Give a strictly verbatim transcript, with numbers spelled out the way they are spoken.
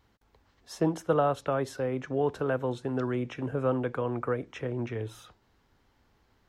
Since the last ice age, water levels in the region have undergone great changes.